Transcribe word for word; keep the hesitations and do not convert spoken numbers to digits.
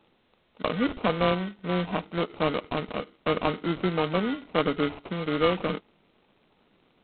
But his comment may have made for the un- an uneasy moment for the visiting leaders and